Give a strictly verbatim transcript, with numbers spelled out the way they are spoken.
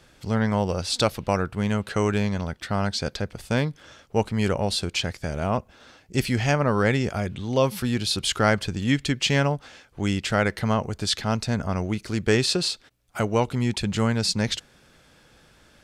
learning all the stuff about Arduino coding and electronics, that type of thing. Welcome you to also check that out. If you haven't already, I'd love for you to subscribe to the YouTube channel. We try to come out with this content on a weekly basis. I welcome you to join us next week.